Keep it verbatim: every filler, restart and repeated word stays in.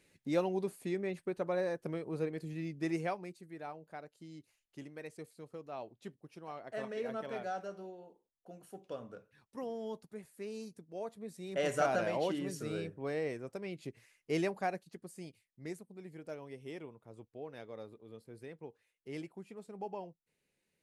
E ao longo do filme, a gente pode trabalhar também os elementos de, dele realmente virar um cara que, que ele mereceu ser feudal. Tipo, continuar aquela... É meio aquela... na pegada do Kung Fu Panda. Pronto, perfeito, ótimo exemplo, É exatamente cara, ótimo isso, exemplo, véio. é, exatamente. Ele é um cara que, tipo assim, mesmo quando ele vira o Dragão Guerreiro, no caso o Po, né, agora usando seu exemplo, ele continua sendo bobão.